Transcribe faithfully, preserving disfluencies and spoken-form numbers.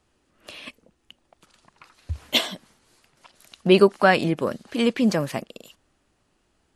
미국과 일본, 필리핀 정상이